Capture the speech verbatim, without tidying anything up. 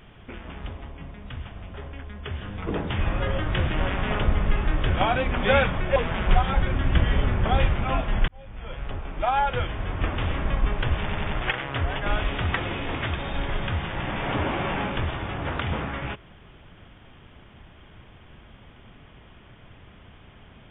Laden!